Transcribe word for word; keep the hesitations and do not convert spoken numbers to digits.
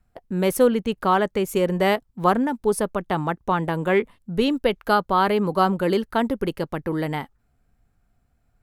Mesolithic காலத்தைச் சேர்ந்த வர்ணம் பூசப்பட்ட மட்பாண்டங்கள் பீம்பேட்கா பாறை முகாம்களில் கண்டுபிடிக்கப்பட்டுள்ளன.